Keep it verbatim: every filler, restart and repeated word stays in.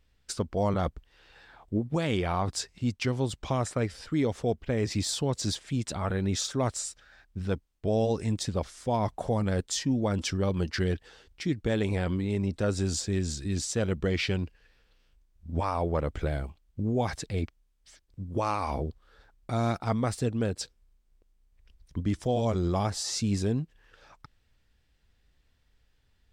the ball up way out. He dribbles past like three or four players. He sorts his feet out and he slots the ball into the far corner, two one to Real Madrid. Jude Bellingham, and he does his, his, his celebration. Wow, what a player. What a wow. Uh, I must admit, before last season,